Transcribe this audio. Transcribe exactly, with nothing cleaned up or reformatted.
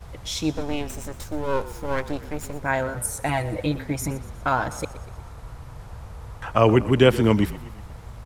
she believes is a tool for decreasing violence and increasing uh, safety. Uh, we're, we're definitely going to be